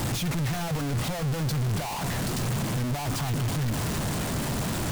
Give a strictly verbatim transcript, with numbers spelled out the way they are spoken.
that you can have when you're plugged into the dock and that type of thing.